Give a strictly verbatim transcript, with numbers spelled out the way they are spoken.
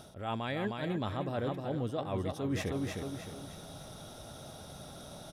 रामायण आनी महाभारत हो म्हजो आवडीचो विशय.